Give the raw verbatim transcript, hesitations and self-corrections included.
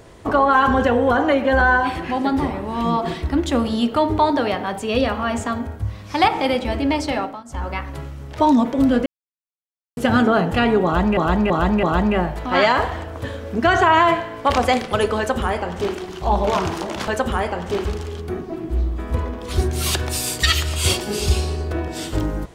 夠啊，我就會揾你㗎啦。冇問題喎，咁做義工幫到人啊，自己又開心。係咧，你哋仲有啲咩需要我幫手㗎？幫我幫咗啲陣間老人家要玩嘅玩嘅玩嘅玩嘅。係啊，唔該晒。伯伯姐，我哋過去執下啲凳先。哦，好啊，去執下啲凳先。